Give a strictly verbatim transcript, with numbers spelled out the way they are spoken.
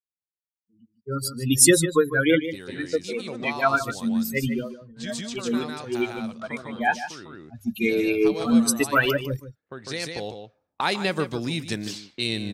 Delicioso, pues, Gabriel. Ya va a ser una serie. Así que cuando esté por ahí, for example, I never believed in in